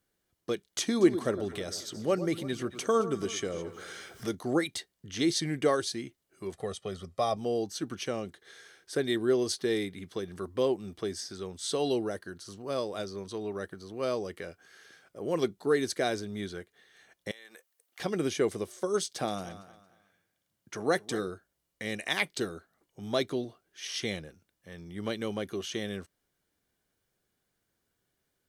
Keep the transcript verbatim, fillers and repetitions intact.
but two incredible guests, one making his return to the show, the great Jason Udarsi, who of course plays with Bob Mould, Superchunk, Sunday Real Estate. He played in Verboten, plays his own solo records as well, as his own solo records as well, like a, a one of the greatest guys in music. And coming to the show for the first time, director and actor Michael Shannon. And you might know Michael Shannon